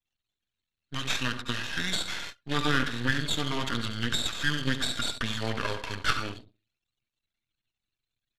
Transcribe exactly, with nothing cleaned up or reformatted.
Looks like the haze, whether it rains or not in the next few weeks, is beyond our control.